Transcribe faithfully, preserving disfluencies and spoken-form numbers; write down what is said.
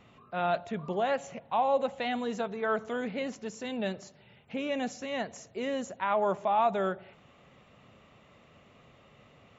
uh, to bless all the families of the earth through His descendants, He, in a sense, is our Father.